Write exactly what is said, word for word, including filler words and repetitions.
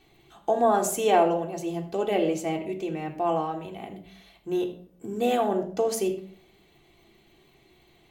omaan sieluun ja siihen todelliseen ytimeen palaaminen, niin ne on tosi